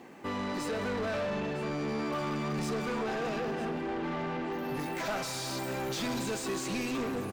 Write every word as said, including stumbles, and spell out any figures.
is everywhere, is everywhere, because Jesus is here.